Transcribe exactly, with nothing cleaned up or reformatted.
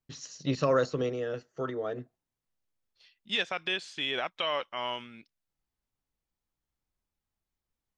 You saw WrestleMania forty-one? Yes, I did see it. I thought um